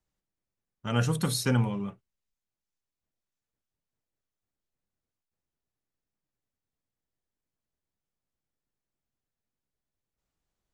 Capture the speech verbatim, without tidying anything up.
انا شفته في السينما والله.